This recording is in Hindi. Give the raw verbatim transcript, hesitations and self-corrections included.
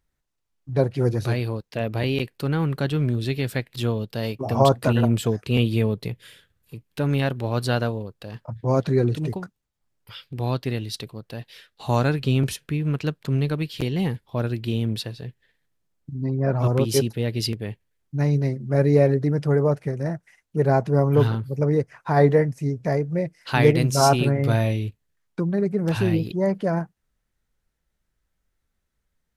डर की वजह से। भाई होता है भाई, एक तो ना उनका जो म्यूजिक इफेक्ट जो होता है, एकदम बहुत तगड़ा। स्क्रीम्स होती हैं, ये होती हैं, एकदम यार बहुत ज्यादा वो होता है। बहुत तुमको, रियलिस्टिक। बहुत ही रियलिस्टिक होता है। हॉरर गेम्स भी मतलब तुमने कभी खेले हैं हॉरर गेम्स ऐसे, नहीं यार, हॉरर पीसी गेम्स। पे या किसी पे? नहीं नहीं, मैं रियलिटी में थोड़े बहुत खेले हैं कि रात में हम लोग हाँ, मतलब ये हाइड एंड सीक टाइप में, हाइड लेकिन एंड रात सीक में। भाई। तुमने लेकिन वैसे ये भाई किया है क्या?